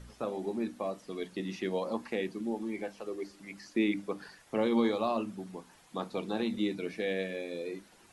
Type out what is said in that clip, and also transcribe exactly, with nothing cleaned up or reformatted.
stavo come il pazzo perché dicevo, ok, tu mo mi hai cacciato questi mixtape, però io voglio l'album, ma tornare indietro, cioè